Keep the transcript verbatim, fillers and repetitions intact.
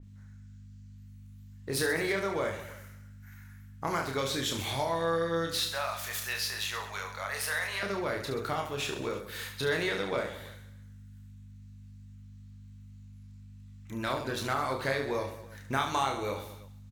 Is there any other way? I'm going to have to go through some hard stuff if this is your will, God. Is there any other way to accomplish your will? Is there any other way? No, there's not. Okay, well, not my will.